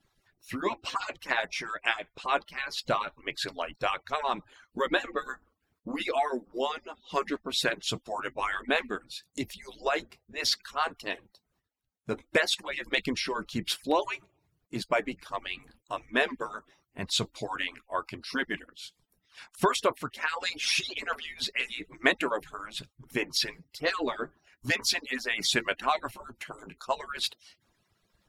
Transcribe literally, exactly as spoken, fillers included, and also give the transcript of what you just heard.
through a podcatcher at podcast dot mixing light dot com. Remember, we are one hundred percent supported by our members. If you like this content, the best way of making sure it keeps flowing is by becoming a member and supporting our contributors. First up for Callie, she interviews a mentor of hers, Vincent Taylor. Vincent is a cinematographer turned colorist